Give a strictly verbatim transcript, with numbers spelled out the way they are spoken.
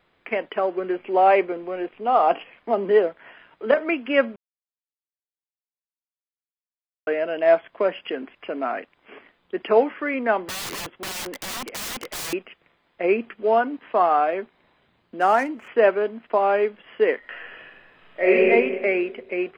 can't tell when it's live and when it's not on there. Let me give in and ask questions tonight. The toll-free number is one eight eight eight, eight one five, nine seven five six. eight eight eight, eight